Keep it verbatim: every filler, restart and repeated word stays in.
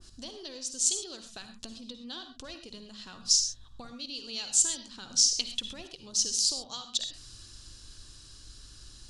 Then there is the singular fact that he did not break it in the house, or immediately outside the house, if to break it was his sole object.